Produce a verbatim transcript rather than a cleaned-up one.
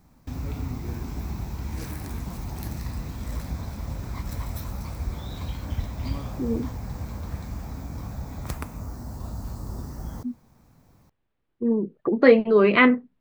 Ừ. Ừ. Cũng tùy người anh.